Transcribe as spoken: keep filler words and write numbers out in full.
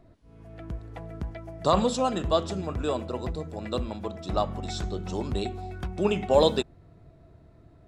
धर्मशाला निर्वाचन मंडली अंतर्गत पंद्रह नंबर जिला परिषद जोन रे पुणी बल